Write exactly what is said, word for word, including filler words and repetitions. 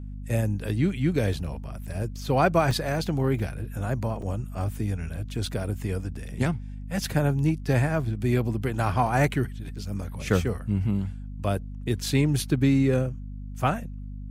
And uh, you you guys know about that. So I, bought, I asked him where he got it, and I bought one off the internet. Just got it the other day. Yeah. That's kind of neat to have, to be able to bring. Now, how accurate it is, I'm not quite sure. sure. Mm-hmm. But it seems to be uh, fine.